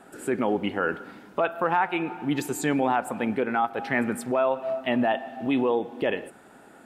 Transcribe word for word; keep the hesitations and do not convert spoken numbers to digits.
signal will be heard. But for hacking, we just assume we'll have something good enough that transmits well and that we will get it.